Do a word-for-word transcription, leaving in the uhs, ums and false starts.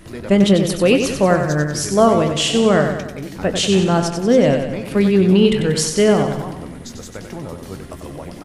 Vengeance waits for her, slow and sure, but she must live, for you need her still.